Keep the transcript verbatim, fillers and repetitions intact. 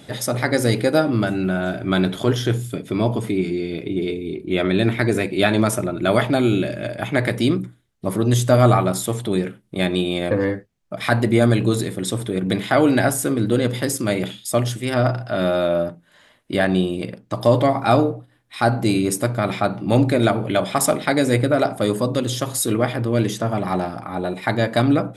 يحصل حاجة زي كده، ما ن- ما ندخلش في في موقف ي- ي- يعمل لنا حاجة زي كده. يعني مثلا لو احنا ال- احنا كتيم المفروض نشتغل على السوفت وير، يعني تمام. حد بيعمل جزء في السوفت وير، بنحاول نقسم الدنيا بحيث ما يحصلش فيها آه، يعني تقاطع او حد يستك على حد. ممكن لو لو حصل حاجة زي كده، لا، فيفضل الشخص الواحد هو اللي يشتغل على على الحاجة كاملة.